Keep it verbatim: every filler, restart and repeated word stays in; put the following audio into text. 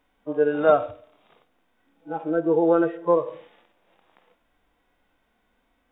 الحمد لله نحمده ونشكره